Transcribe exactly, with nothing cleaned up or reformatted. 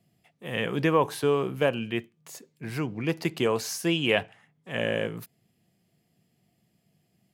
Eh, och det var också väldigt roligt tycker jag att se eh,